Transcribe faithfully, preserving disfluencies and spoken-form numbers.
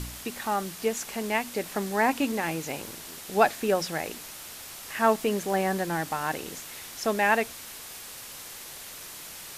become disconnected from recognizing what feels right, how things land in our bodies. Somatic